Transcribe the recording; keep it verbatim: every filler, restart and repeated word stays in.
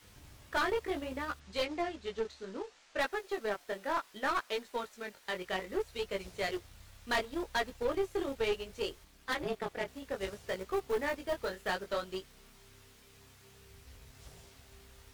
కాలక్రమేణా జెండాయ్ జుజుట్సును ప్రపంచవ్యాప్తంగా law enforcement అధికారులు స్వీకరించారు మరియు అది పోలీసులు ఉపయోగించే అనేక ప్రత్యేక వ్యవస్థలకు పునాదిగా కొనసాగుతోంది.